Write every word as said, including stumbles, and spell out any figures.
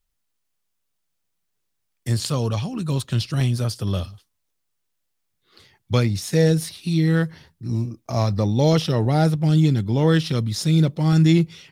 And so the Holy Ghost constrains us to love. But he says here, uh, the Lord shall rise upon you, and the glory shall be seen upon thee.